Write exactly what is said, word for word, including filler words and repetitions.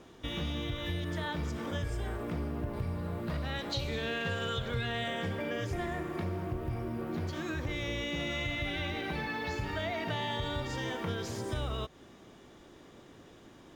Treetops glisten and children listen to hear sleigh bells in the snow.